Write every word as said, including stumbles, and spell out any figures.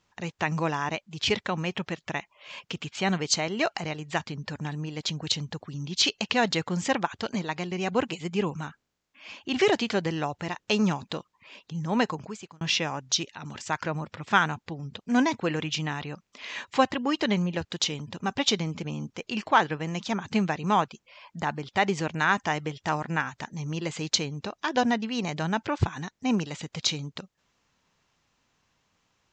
rettangolare di circa un metro per tre che Tiziano Vecellio ha realizzato intorno al millecinquecentoquindici e che oggi è conservato nella Galleria Borghese di Roma. Il vero titolo dell'opera è ignoto. Il nome con cui si conosce oggi, Amor sacro, amor profano, appunto, non è quello originario. Fu attribuito nel milleottocento, ma precedentemente il quadro venne chiamato in vari modi, da Beltà disornata e Beltà ornata nel milleseicento a Donna divina e Donna profana nel millesettecento.